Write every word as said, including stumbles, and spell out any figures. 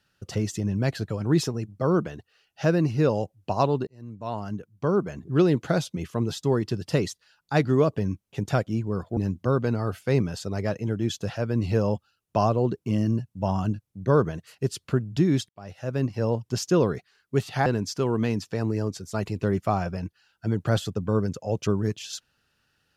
tasting in Mexico. And recently, bourbon, Heaven Hill bottled in bond bourbon really impressed me from the story to the taste. I grew up in Kentucky where horn and bourbon are famous, and I got introduced to Heaven Hill bottled in bond bourbon. It's produced by Heaven Hill Distillery, which had and still remains family owned since nineteen thirty-five. And I'm impressed with the bourbon's ultra rich